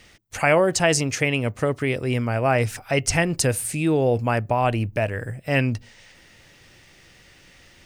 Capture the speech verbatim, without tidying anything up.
prioritizing training appropriately in my life, I tend to fuel my body better. And